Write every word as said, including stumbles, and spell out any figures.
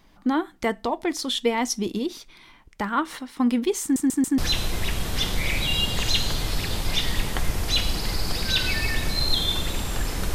Partner, der doppelt so schwer ist wie ich, darf von gewissen